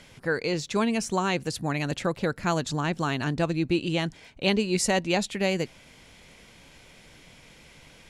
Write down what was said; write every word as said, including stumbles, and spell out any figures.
is joining us live this morning on the Trocaire College Live Line on W B E N. Andy, you said yesterday that